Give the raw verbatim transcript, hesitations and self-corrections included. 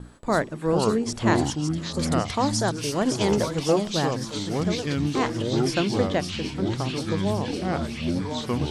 Part of Rosalie's task was to toss up one end of the rope ladder until it catch some protection on top of the wall.